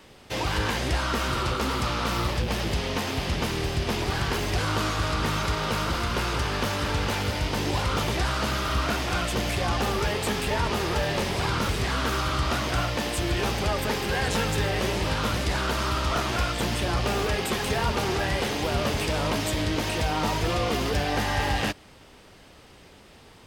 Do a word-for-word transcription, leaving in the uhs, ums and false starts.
Welcome to Cabaret.